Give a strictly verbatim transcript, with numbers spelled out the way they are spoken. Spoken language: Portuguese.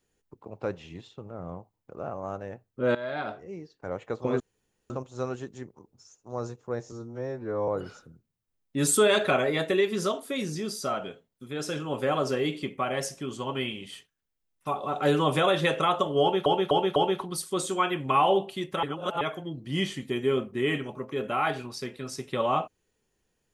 Por conta disso, não. Pela lá, né? É. É isso, cara. Eu acho que as coisas estão precisando de, de umas influências melhores. Assim. Isso é, cara. E a televisão fez isso, sabe? Tu vê essas novelas aí que parece que os homens... As novelas retratam o homem, homem, homem, homem como se fosse um animal que trata a mulher como um bicho, entendeu? Dele, uma propriedade, não sei o que, não sei o que lá.